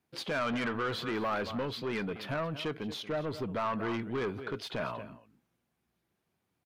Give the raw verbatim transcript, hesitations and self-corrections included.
Kutztown University lies mostly in the township and straddles the boundary with Kutztown.